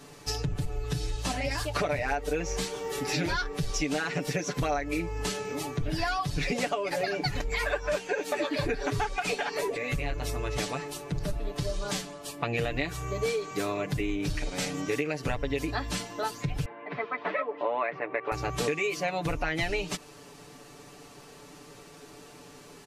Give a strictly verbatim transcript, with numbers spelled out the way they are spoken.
Korea. Korea terus Cina, Cina terus apa lagi? Riau. Riau dari. Oke, ini atas nama siapa? Panggilannya? Jody. Jody, keren. Jody kelas berapa Jody? Ah, kelas S M P satu. Oh, S M P kelas satu. Jody, saya mau bertanya nih.